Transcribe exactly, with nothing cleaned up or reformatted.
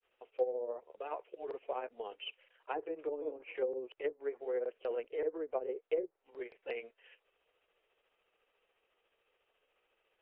for about four to five months. I've been going on shows everywhere, telling everybody everything.